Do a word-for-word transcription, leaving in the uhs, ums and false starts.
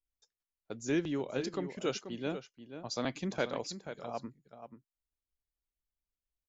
hat Silvio alte Computerspiele aus seiner Kindheit ausgegraben.